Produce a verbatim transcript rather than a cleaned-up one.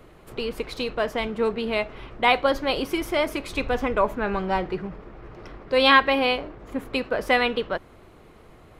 Fifty sixty percent जो भी है। डायपर्स में इसी से सिक्सटी परसेंट ऑफ में मंगाती हूँ, तो यहाँ पे है फिफ्टी सेवेंटी परसेंट